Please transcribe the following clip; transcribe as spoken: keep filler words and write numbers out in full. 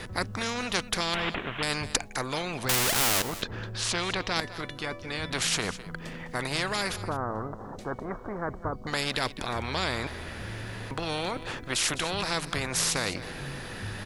At noon the tide went a long way out so that I could get near the ship, and here I found that if we had but made up our mind, board we should all have been safe.